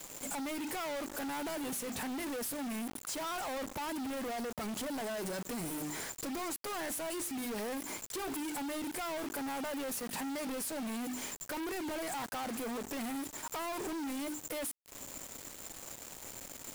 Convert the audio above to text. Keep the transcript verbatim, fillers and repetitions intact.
America और Canada जैसे ठंडे देशों में चार और पाँच ब्लेड वाले पंखे लगाए जाते हैं। तो दोस्तों ऐसा इसलिए है क्योंकि अमेरिका और कनाडा जैसे ठंडे देशों में कमरे बड़े आकार के होते हैं और उनमें